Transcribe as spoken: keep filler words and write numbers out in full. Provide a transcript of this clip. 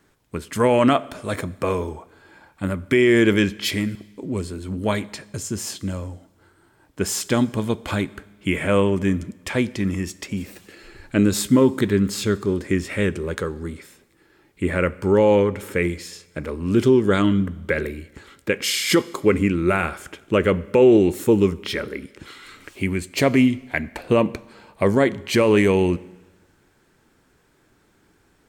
was drawn up like a bow, and the beard of his chin was as white as the snow. The stump of a pipe he held in tight in his teeth, and the smoke it encircled his head like a wreath. He had a broad face and a little round belly that shook when he laughed like a bowl full of jelly. He was chubby and plump, a right jolly old